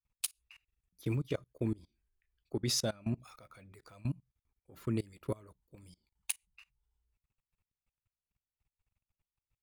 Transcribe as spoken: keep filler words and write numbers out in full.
Kimu kya kkumi kubisaamu akakadde kamu ofuna emitwalo kkumi.